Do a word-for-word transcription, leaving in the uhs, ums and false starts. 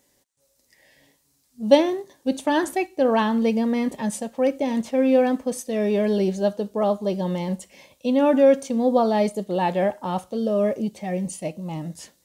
Then we transect the round ligament and separate the anterior and posterior leaves of the broad ligament in order to mobilize the bladder of the lower uterine segment.